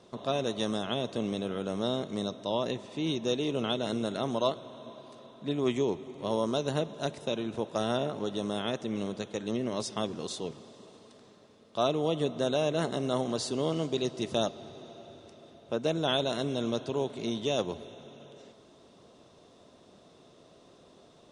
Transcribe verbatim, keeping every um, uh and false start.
وقال جماعات من العلماء من الطوائف فيه دليل على أن الأمر للوجوب، وهو مذهب أكثر الفقهاء وجماعات من المتكلمين وأصحاب الأصول. قالوا وجه الدلالة أنه مسنون بالاتفاق، فدل على أن المتروك إيجابه،